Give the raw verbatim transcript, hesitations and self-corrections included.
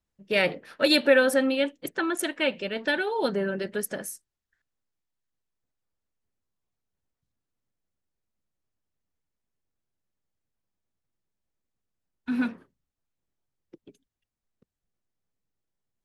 ¿Qué área? Oye, pero San Miguel está más cerca de Querétaro o de donde tú estás. Ujú.